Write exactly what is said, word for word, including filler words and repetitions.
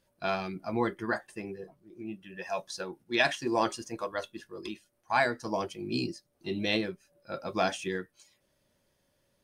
um, a more direct thing that we need to do to help. So we actually launched this thing called Recipes for Relief prior to launching Mies in May of, uh, of last year.